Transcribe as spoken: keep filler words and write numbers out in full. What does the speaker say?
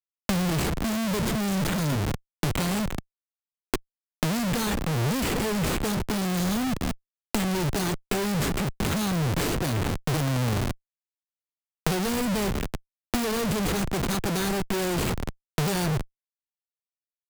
in this in-between time, okay? We've got this age stuff going on, and we've got age to come stuff going on. The way that theologians like to talk about it is the